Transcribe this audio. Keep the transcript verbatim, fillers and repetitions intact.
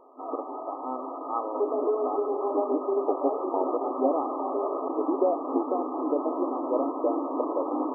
bukan bukan bukan bukan anggaran yang